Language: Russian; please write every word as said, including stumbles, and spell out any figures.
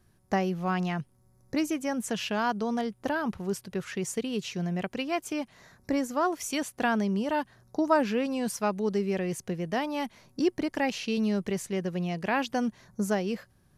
Тайваня. Президент США Дональд Трамп, выступивший с речью на мероприятии, призвал все страны мира к уважению свободы вероисповедания и прекращению преследования граждан за их